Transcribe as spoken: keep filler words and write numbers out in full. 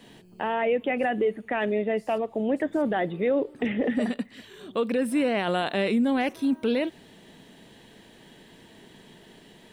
Ah, eu que agradeço, Carmen, eu já estava com muita saudade, viu? Ô, Graziela, e não é que em pleno